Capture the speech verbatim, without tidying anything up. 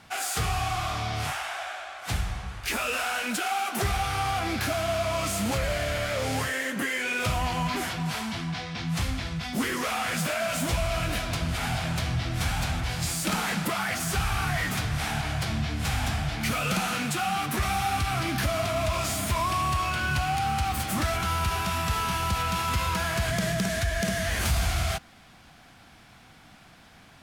Calendar Broncos, where we belong. We rise as one, side by side. Calendar Broncos, full of pride.